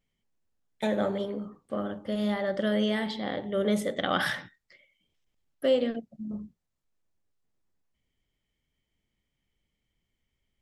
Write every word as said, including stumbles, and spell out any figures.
El domingo, porque al otro día ya el lunes se trabaja. Pero